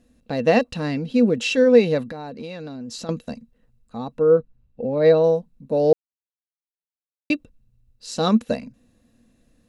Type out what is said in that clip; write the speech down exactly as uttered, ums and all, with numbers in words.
By that time, he would surely have got in on something. Copper, oil, gold, something.